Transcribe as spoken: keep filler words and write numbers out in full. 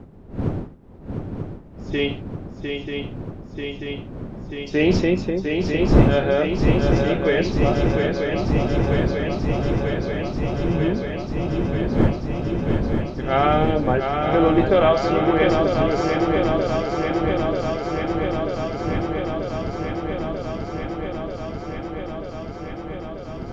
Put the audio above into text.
Sim, sim, sim, sim, sim. Sim, sim, sim, sim, sim, sim, sim, sim, sim, sim, conheço, conheço, conheço, conheço, conheço. Ah, mas pelo litoral, sim, conheço, conheço.